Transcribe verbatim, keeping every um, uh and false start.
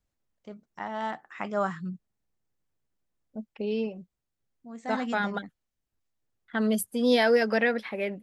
تبقى حاجة وهم. اوكي. وسهلة تحفة جدا. عامة. حمستيني قوي اجرب الحاجات دي.